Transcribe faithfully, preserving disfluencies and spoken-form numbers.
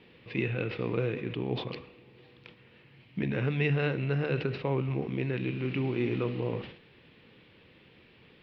فيها فوائد أخرى، من أهمها أنها تدفع المؤمن للجوء إلى الله